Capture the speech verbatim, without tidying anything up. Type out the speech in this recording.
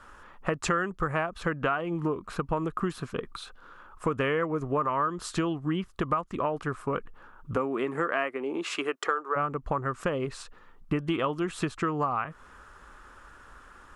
had turned perhaps her dying looks upon the crucifix, for there, with one arm still wreathed about the altar foot, though in her agony she had turned round upon her face, did the elder sister lie.